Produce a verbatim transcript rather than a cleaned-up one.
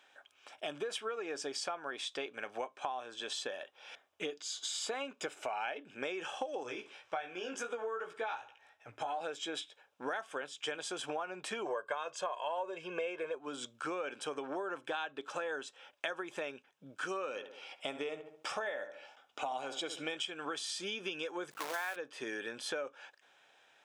And this really is a summary statement of what Paul has just said. It's sanctified, made holy, by means of the Word of God. And Paul has just referenced Genesis one and two, where God saw all that he made and it was good. And so the Word of God declares everything good. And then prayer. Paul has just mentioned receiving it with gratitude. And so